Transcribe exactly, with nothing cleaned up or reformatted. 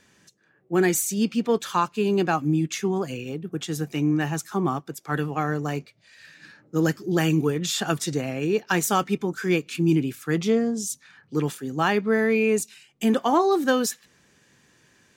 when I see people talking about mutual aid, which is a thing that has come up, it's part of our like the like language of today. I saw people create community fridges, little free libraries, and all of those